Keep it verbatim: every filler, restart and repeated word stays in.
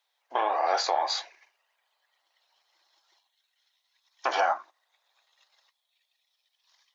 Restaurants. Ja.